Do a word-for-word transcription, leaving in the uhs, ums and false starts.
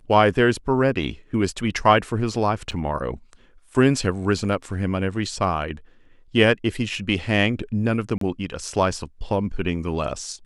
Why, there's Baretti, who is to be tried for his life tomorrow. Friends have risen up for him on every side. Yet, if he should be hanged, none of them will eat a slice of plum pudding the less.